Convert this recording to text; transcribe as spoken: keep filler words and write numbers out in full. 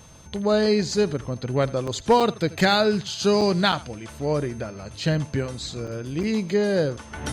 Ways per quanto riguarda lo sport. Calcio, Napoli fuori dalla Champions League.